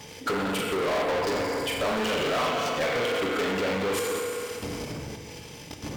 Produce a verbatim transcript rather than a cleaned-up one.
Comment tu peux le rapporter? Tu pars déjà de là, et après tu peux créer une gamme d'offres.